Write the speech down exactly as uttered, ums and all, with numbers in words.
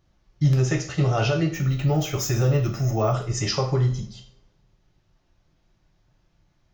Il ne s'exprimera jamais publiquement sur ses années de pouvoir et ses choix politiques.